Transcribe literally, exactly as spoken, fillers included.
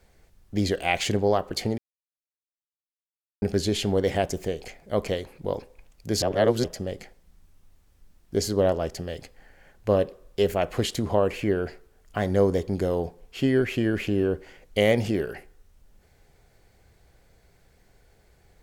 these are actionable opportunities, in a position where they had to think, okay, well, this is what I like to make. This is what I like to make. But if I push too hard here, I know they can go here, here, here, and here.